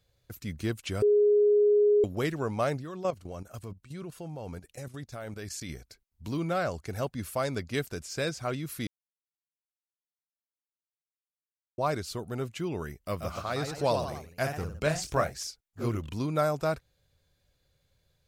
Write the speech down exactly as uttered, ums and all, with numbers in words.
If you give just a way to remind your loved one of a beautiful moment every time they see it. Blue Nile can help you find the gift that says how you feel. Wide assortment of jewelry of the, of the highest, highest quality, quality at the best price. Go to Blue Nile dot com.